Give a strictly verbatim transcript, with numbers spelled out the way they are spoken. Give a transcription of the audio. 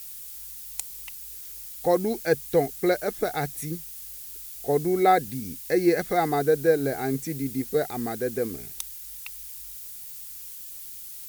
Kɔɖu etɔ̃ kple eƒe ati. Kɔɖu la ɖi eye eƒe amadede le aŋutiɖiɖi ƒe amadede me.